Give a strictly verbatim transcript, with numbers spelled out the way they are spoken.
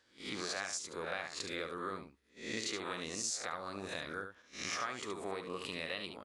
He was asked to go back to the other room. Mitya went in, scowling with anger, and trying to avoid looking at anyone.